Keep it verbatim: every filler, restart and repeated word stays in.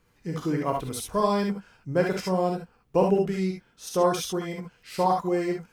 including Optimus Prime, Megatron, Bumblebee, Starscream, Shockwave,